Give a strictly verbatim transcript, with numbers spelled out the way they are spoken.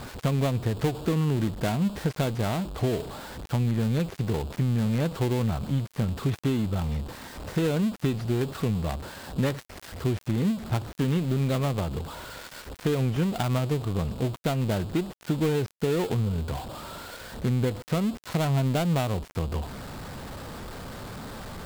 정광태 독도는 우리 땅, 태사자 도, 정유령의 기도, 김명희의 도로남, 이천 도시의 이방인, 태연 제주도의 푸른밤, 넥스트 도시인 박준희 눈 감아봐도, 최영준 아마도 그건, 옥상 달빛 수고했어요 오늘도, 임백천 사랑한단 말 없어도.